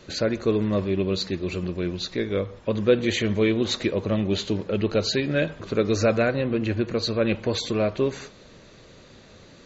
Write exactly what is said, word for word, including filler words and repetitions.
W sali kolumnowej Lubelskiego Urzędu Wojewódzkiego odbędzie się Wojewódzki Okrągły Stół Edukacyjny, którego zadaniem będzie wypracowanie postulatów